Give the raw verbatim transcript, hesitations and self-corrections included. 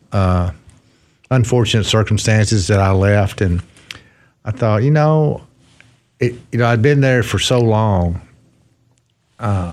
uh, unfortunate circumstances that I left, and I thought, you know, it, you know, I'd been there for so long. Uh,